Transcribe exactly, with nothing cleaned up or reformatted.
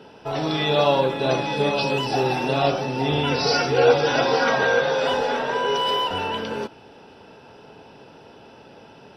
گویا در فکر زینب نیستی.